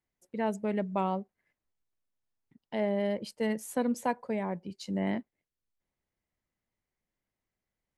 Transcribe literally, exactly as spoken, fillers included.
biraz böyle bal, eee, işte sarımsak koyardı içine.